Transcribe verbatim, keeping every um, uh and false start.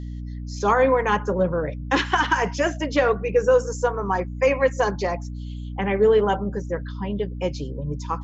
Sorry, we're not delivering. Just a joke, because those are some of my favorite subjects. And I really love them because they're kind of edgy when you talk